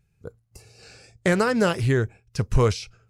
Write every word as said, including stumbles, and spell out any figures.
And I'm not here to push